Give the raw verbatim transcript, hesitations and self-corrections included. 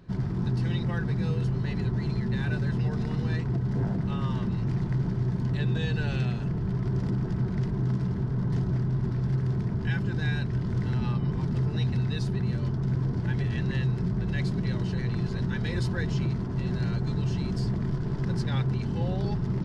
the tuning part of it goes, but maybe the reading your data, there's more than one way. Um, and then uh, after that, um, I'll put the link in this video. I mean, and then the next video I'll show you how to use it. I made a spreadsheet in uh, Google Sheets that's got the whole